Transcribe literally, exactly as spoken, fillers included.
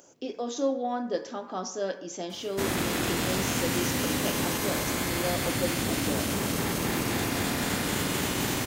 It also won the Town Council Essential Maintenance Service contract after a similar open tender.